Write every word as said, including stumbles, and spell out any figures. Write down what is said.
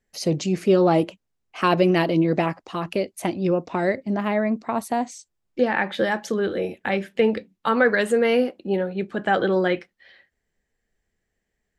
So do you feel like having that in your back pocket set you apart in the hiring process? Yeah, actually, absolutely. I think on my resume, you know, you put that little like